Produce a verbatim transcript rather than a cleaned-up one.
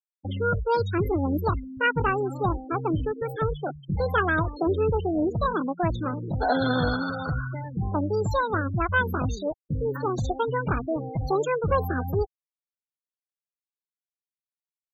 出推场景文件，发布到易线，调整输出参数，接下来全程就是云渲染的过程。本地渲染要半小时，易线十分钟搞定，全程不会卡机。